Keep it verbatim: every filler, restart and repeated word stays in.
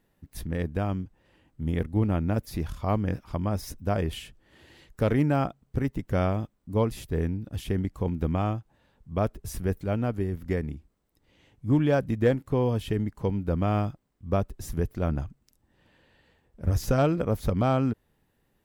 צמאי דם מארגון הנאצי חמאס דאעש, קרינה פריטיקה גולדשטיין, השם ייקום דמה, בת סבטלנה ויבגני, יוליה דידנקו, השם ייקום דמה, בת סבטלנה, רס"ל רב סמל